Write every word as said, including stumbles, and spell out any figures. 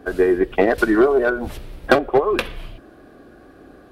days at camp, but he really hasn't come close.